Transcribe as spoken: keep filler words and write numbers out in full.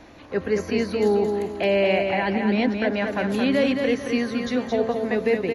Eu preciso, eu preciso é, alimento para minha família e preciso de roupa para o meu bebê.